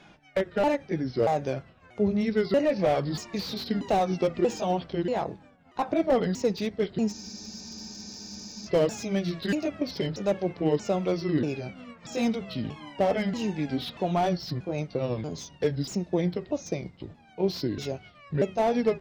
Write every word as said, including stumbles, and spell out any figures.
É caracterizada por níveis elevados e sustentados da pressão arterial. A prevalência de hipertensão está acima de trinta por cento da população brasileira, sendo que, para indivíduos com mais de cinquenta anos, é de cinquenta por cento, ou seja, metade da